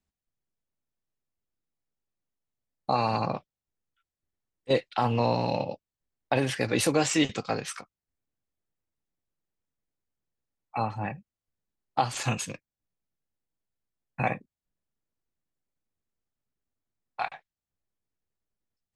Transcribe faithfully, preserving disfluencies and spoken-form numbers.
ああ、え、あのーあれですか、やっぱ忙しいとかですか？あ、はい。あ、そうなんですね。はい。はい。